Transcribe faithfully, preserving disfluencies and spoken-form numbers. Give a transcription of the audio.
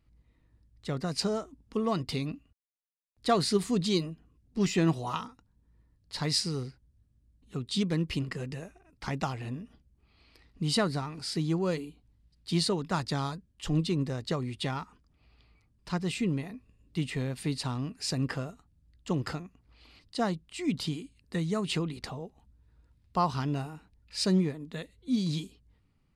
脚踏车不乱停，教室附近不喧哗，才是有基本品格的台大人。李校长是一位极受大家崇敬的教育家，他的训勉的确非常深刻中肯，在具体的要求里头包含了深远的意义。